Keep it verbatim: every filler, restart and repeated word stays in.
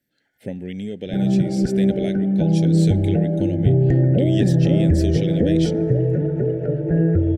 From renewable energy, sustainable agriculture, circular economy, to E S G and social innovation.